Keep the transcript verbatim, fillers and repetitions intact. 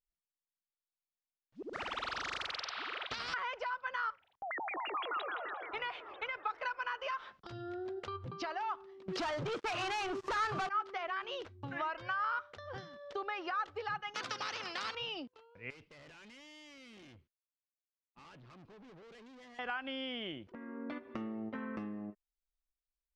जहाँपना इन्हें इन्हें बकरा बना दिया। चलो जल्दी से इन्हें इंसान बनाओ तेहरानी, वरना तुम्हें याद दिला देंगे तुम्हारी नानी। अरे तेहरानी, आज हमको भी हो रही है हैरानी।